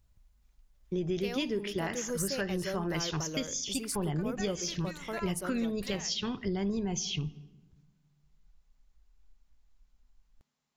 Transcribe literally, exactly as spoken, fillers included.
Les délégués de classe reçoivent une formation spécifique pour la médiation, la communication, l'animation.